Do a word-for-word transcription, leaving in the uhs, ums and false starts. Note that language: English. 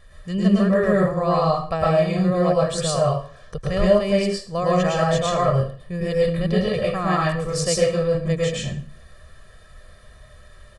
Then the murder of Ra by a young girl like herself, the pale-faced, large-eyed Charlotte, who had committed a crime for the sake of a conviction.